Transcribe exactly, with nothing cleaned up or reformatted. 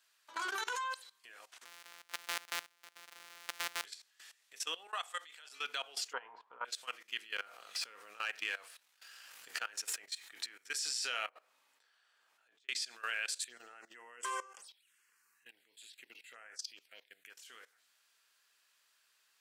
you know, it's, it's a little rougher because of the double strings, but I just wanted to give you a, sort of an idea of the kinds of things you could do. This is uh, Jason Mraz tune, I'm Yours, and we'll just give it a try and see if I can get through it.